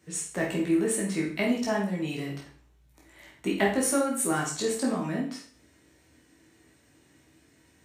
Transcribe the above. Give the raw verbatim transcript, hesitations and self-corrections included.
that can be listened to anytime they're needed. The episodes last just a moment,